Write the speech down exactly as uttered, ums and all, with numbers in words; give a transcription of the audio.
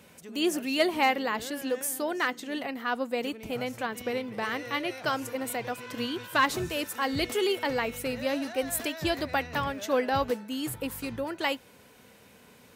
These real hair lashes look so natural and have a very thin and transparent band, and it comes in a set of three. Fashion tapes are literally a lifesaver. You can stick your dupatta on shoulder with these if you don't like